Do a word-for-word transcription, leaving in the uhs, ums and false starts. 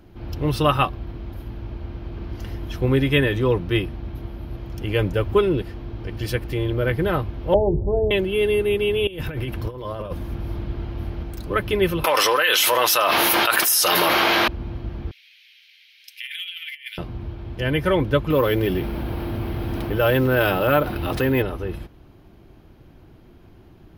ومصلحه شكون اللي كان يعجبو ربي يقام داكلك داك اللي ساكتين المراكنه اون فريند ينينيني حنا كيقضوا الغرض وراه كاينين في الحرج وريش فرنسا راك تستعمر يعني كراهم داكلو راه غيني لي الا غير عطيني نعطيك